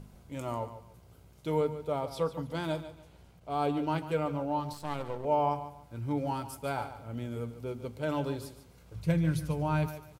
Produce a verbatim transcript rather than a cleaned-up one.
you know, do it, uh, circumvent it, uh, you might get on the wrong side of the law, and who wants that? I mean, the, the, the penalties are ten years to life,